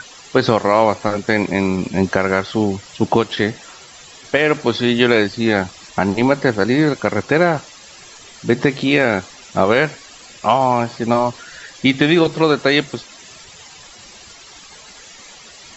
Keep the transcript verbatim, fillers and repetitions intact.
pues ahorraba bastante en, en, en cargar su, su coche, pero pues sí, yo le decía, anímate a salir de la carretera, vete aquí a, a ver, no, es que no, y te digo otro detalle, pues